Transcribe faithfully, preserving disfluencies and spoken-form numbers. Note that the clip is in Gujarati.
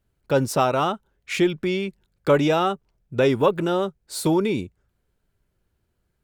કંસારા, શિલ્પી, કડિયા, દૈવજ્ઞ, સોની